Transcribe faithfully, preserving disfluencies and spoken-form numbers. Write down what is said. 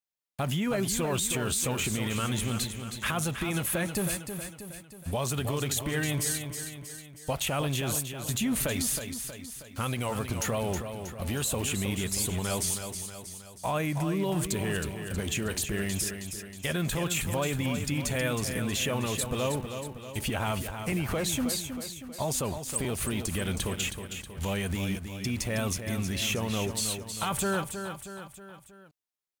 Have you outsourced your social media management? Has it been effective? Was it a good experience? What challenges did you face handing over control of your social media to someone else? I'd love to hear about your experience. Get in touch via the details in the show notes below if you have any questions. Also, feel free to get in touch via the details in the show notes after.